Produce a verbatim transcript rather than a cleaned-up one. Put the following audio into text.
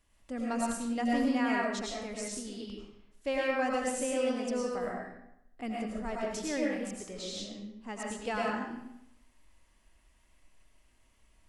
There must be nothing now to check their speed. Fair weather sailing is over, and the privateering expedition has begun.